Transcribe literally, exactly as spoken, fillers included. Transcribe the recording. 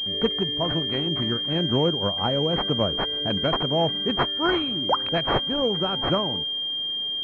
Addictive puzzle game for your Android or iOS device. And best of all, it's free! That's Skill dot zone.